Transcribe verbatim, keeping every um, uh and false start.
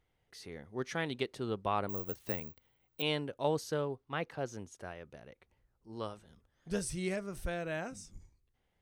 here. We're trying to get to the bottom of a thing. And also, my cousin's diabetic. Love him. Does he have a fat ass?